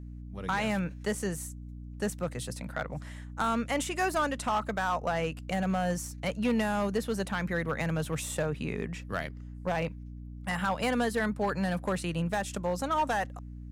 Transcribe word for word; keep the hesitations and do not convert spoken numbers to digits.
What a I am, this is, this book is just incredible. Um, and she goes on to talk about, like, enemas. You know, this was a time period where enemas were so huge. Right. Right. And how enemas are important, and, of course, eating vegetables and all that